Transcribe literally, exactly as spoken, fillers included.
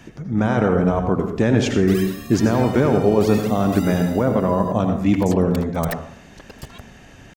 Matter in Operative Dentistry is now available as an on-demand webinar on viva learning dot com.